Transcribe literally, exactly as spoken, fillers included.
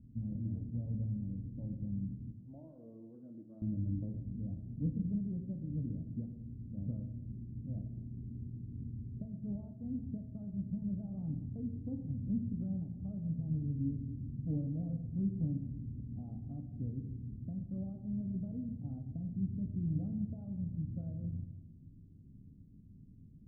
well done or spoken. Tomorrow we're going to be grinding them both. Yeah, which is going to be a separate video. Yeah. So, so yeah. Thanks for watching. Check Cars and Cameras out on Facebook and Instagram at Cars and Cameras Reviews for more frequent uh, updates. Thanks for watching, everybody. Uh, thank you, fifty-one thousand subscribers.